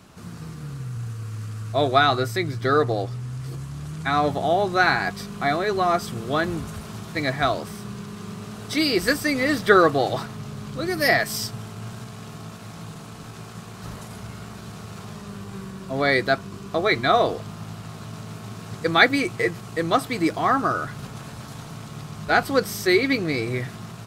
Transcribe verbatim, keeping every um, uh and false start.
Oh wow, this thing's durable. Out of all that, I only lost one thing of health. Jeez, this thing is durable. Look at this. Oh wait, that... Oh wait, no. It might be... It, it must be the armor. That's what's saving me.